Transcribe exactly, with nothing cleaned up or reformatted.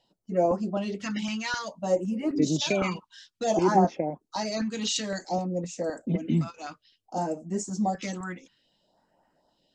you know, he wanted to come hang out, but he didn't, didn't show. show. But didn't I, show. I am going to share. I am going to share one photo of this is Mark Edward.